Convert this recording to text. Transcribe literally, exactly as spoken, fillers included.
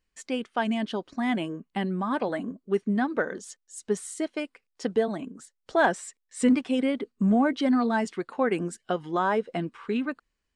state financial planning and modeling with numbers specific to billings, plus syndicated, more generalized recordings of live and pre-recorded